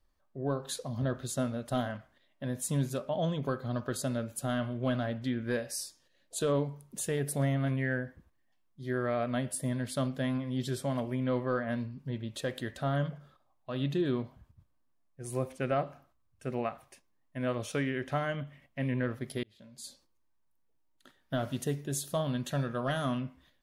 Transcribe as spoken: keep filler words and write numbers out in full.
works one hundred percent of the time. And it seems to only work one hundred percent of the time when I do this. So say it's laying on your, your uh, nightstand or something, and you just want to lean over and maybe check your time. All you do is lift it up to the left, and it'll show you your time and your notifications. Now, if you take this phone and turn it around,